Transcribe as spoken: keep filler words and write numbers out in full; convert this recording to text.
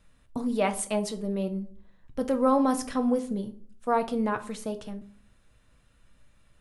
"Oh yes," answered the maiden, "but the roe must come with me, for I cannot forsake him."